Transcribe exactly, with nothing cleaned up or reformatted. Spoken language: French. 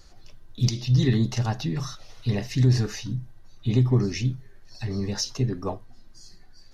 Il étudie la littérature et la philosophie et l'écologie à l'université de Gand.